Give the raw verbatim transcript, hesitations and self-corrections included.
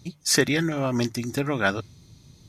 Allí sería nuevamente interrogado y